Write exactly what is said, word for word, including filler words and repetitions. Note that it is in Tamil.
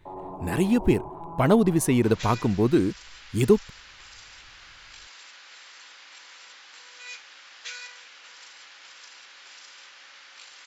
நறைய பேர் பண உதவி செய்யறத பாக்கும்போது ஏதோ